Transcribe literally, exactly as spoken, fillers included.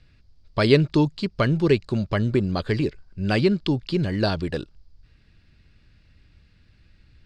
பயன்தூக்கிப் பண்புரைக்கும் பண்பின் மகளிர் நயன்தூக்கி நள்ளா விடல்.